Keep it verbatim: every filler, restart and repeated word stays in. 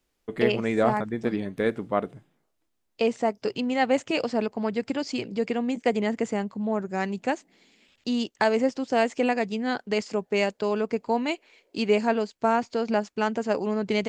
Creo que es una idea bastante Exacto. inteligente de tu parte. Exacto. Y mira, ves que, o sea, lo- como yo quiero, sí, yo quiero mis gallinas que sean como orgánicas y a veces tú sabes que la gallina destropea todo lo que come y deja los pastos, las plantas, a- uno no tiene